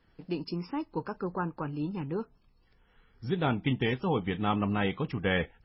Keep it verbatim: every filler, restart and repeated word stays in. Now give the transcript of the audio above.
định chính sách của các cơ quan quản lý nhà nước. Diễn đàn Kinh tế Xã hội Việt Nam năm nay có chủ đề